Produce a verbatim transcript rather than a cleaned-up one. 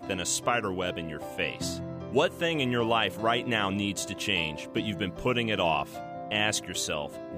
than a spider web in your face. What thing in your life right now needs to change, but you've been putting it off? Ask yourself,